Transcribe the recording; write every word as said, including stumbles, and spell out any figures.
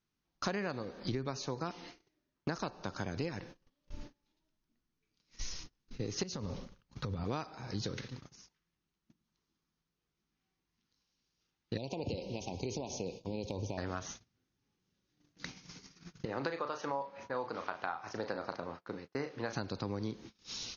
彼らのいる場所がなかったからである。えー、聖書の言葉は以上であります。改めて皆さんクリスマスおめでとうございます。えー、本当に今年もですね、多くの方、初めての方も含めて皆さんと共に